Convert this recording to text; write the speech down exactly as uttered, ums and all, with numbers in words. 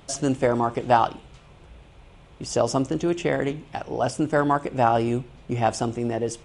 than fair market value. You sell something to a charity at less than fair market value, you have something that is